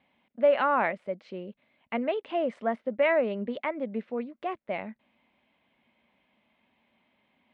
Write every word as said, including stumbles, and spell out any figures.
"They are," said she, "and make haste lest the burying be ended before you get there."